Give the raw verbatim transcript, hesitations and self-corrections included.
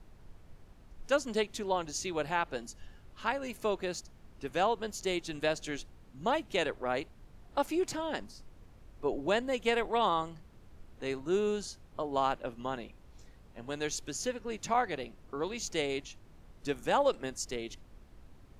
Doesn't take too long to see what happens. Highly focused, development stage investors might get it right a few times, but when they get it wrong, they lose a lot of money. And when they're specifically targeting early stage, development stage